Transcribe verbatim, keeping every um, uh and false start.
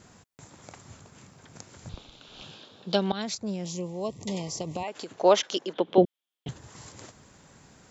домашние животные собаки кошки и попугаи